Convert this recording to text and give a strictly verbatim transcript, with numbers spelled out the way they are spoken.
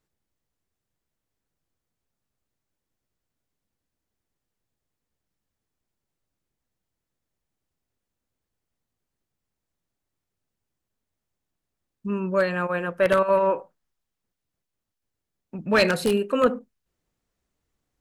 Mm, Bueno, bueno, pero bueno, sí, como